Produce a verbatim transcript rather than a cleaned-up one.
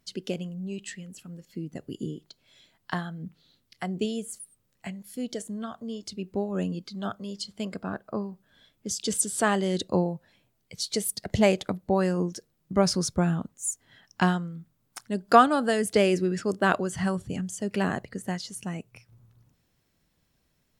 to be getting nutrients from the food that we eat. Um, and these, and food does not need to be boring. You do not need to think about, oh, it's just a salad or it's just a plate of boiled Brussels sprouts. Um, you know, gone are those days where we thought that was healthy. I'm so glad, because that's just like,